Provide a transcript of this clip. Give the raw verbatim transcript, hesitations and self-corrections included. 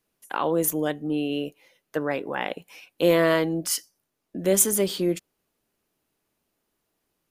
always led me the right way. And this is a huge